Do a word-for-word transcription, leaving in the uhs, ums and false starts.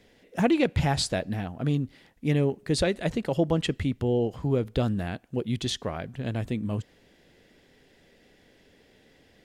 How do you get past that now? I mean, you know, because I, I think a whole bunch of people who have done that, what you described, and I think most